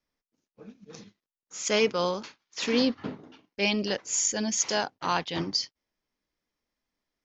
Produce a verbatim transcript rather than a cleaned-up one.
Sable, three bandlets sinister argent.